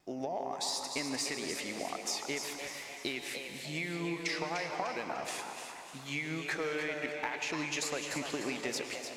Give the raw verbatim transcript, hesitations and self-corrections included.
lost in the city if you want. If, if you try hard enough, you could actually just like completely disappear.